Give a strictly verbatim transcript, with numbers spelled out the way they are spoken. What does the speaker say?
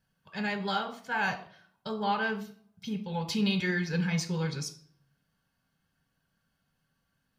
And I love that a lot of people, teenagers and high schoolers